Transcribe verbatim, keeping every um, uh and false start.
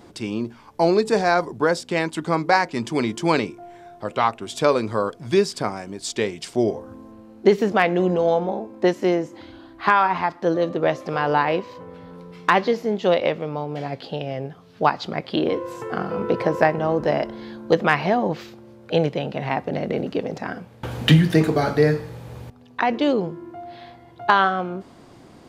only to have breast cancer come back in twenty twenty. Her doctor's telling her this time it's stage four. This is my new normal. This is how I have to live the rest of my life. I just enjoy every moment I can watch my kids um, because I know that with my health, anything can happen at any given time. Do you think about death? I do. Um,